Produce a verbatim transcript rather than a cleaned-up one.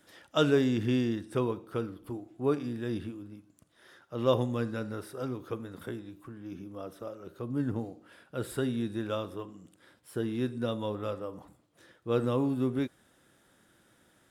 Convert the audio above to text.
عليه توكلت وإليه أنيب اللهم إنا نسألك من خير كله ما سألك منه السيد الأعظم سيدنا مولانا ونعوذ بك